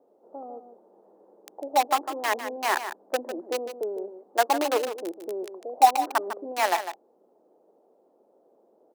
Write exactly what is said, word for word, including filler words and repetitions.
เออกูคงต้องทำงานที่เนี่ยจนถึงสิ้นปีแล้วก็ไม่รู้อีกกี่ปีกูคงต้องทำที่เนี่ยแหละ